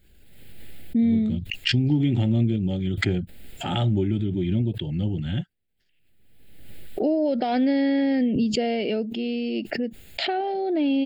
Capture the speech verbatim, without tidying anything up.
음. 그러니까 중국인 관광객 막 이렇게 막 몰려들고 이런 것도 없나 보네. 오, 나는 이제 여기 그 타운에